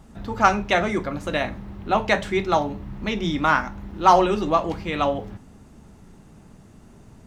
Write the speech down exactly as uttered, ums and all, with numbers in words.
ทุกครั้งแกก็อยู่กับนักแสดงแล้วแกทวีตเราไม่ดีมากเราเลยรู้สึกว่าโอเคเรา